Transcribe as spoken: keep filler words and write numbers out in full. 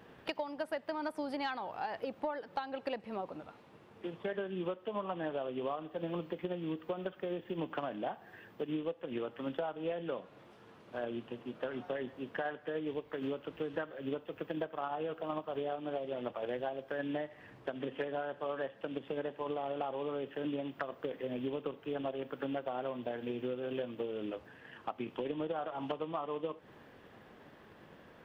കോൺഗ്രസ് എത്തുമെന്ന സൂചനയാണോ ഇപ്പോൾ താങ്കൾക്ക് ലഭ്യമാകുന്നത്? തീർച്ചയായിട്ടും ഒരു യുവത്വമുള്ള നേതാവ്, യുവാന്ന് വെച്ചാൽ നിങ്ങൾ ഉദ്ദേശിക്കുന്ന youth Congress K S C മുഖമല്ല, ഒരു യുവത്വം. യുവത്വം വെച്ചാൽ അറിയാമല്ലോ, ഇപ്പൊ ഇക്കാലത്ത് യുവത്വ യുവത്വത്തിന്റെ യുവത്വത്തിന്റെ പ്രായമൊക്കെ നമുക്കറിയാവുന്ന കാര്യമാണല്ലോ. പഴയ കാലത്ത് തന്നെ ചന്ദ്രശേഖരെ പോലെ എസ് ചന്ദ്രശേഖരെ പോലുള്ള ആളുകൾ അറുപത് വയസ്സിലും യങ് തർക്ക യുവതുർക്കി എന്നറിയപ്പെട്ടുന്ന കാലം ഉണ്ടായിരുന്നു, ഇരുപതുകളിലും എൺപതുകളിലും. അപ്പൊ ഇപ്പോഴും ഒരു അമ്പതും അറുപതും